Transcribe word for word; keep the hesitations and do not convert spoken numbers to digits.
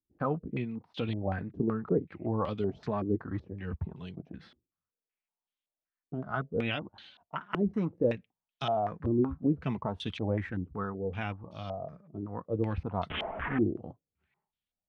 help in studying Latin to learn Greek or other Slavic or Eastern European languages? I, I mean, I, I think that uh, when we- we've come across situations where we'll have uh, an, or, an Orthodox school